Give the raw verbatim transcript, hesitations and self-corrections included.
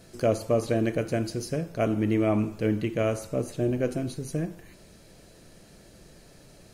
इसके आसपास रहने का चांसेस है। कल मिनिमम ट्वेंटी के आसपास रहने का चांसेस है।